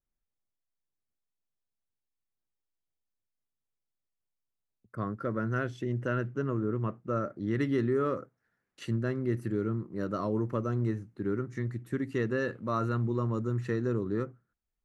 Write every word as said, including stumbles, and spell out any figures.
Kanka ben her şeyi internetten alıyorum. Hatta yeri geliyor Çin'den getiriyorum ya da Avrupa'dan getirtiyorum. Çünkü Türkiye'de bazen bulamadığım şeyler oluyor.